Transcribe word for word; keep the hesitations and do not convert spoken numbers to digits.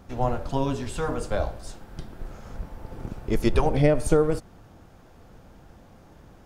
You want to close your service valves. If you don't have service